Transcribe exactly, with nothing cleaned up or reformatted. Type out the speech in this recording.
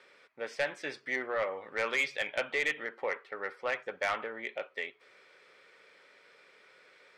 The Census Bureau released an updated report to reflect the boundary update.